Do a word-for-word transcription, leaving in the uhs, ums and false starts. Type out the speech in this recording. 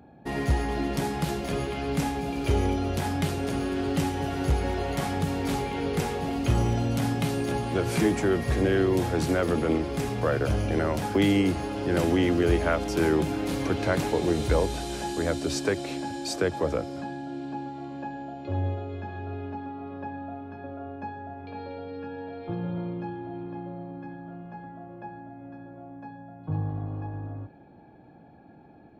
The future of canoe has never been brighter, you know. We, you know, we really have to protect what we've built. We have to stick, stick with it.